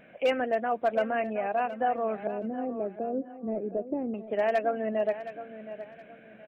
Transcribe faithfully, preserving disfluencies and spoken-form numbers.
ئێمە لە ناو پەرلەمانی عێراقدا ڕۆژانە لەگەڵ نائیبەکانی ترا لەگەڵ نوێنەرەکان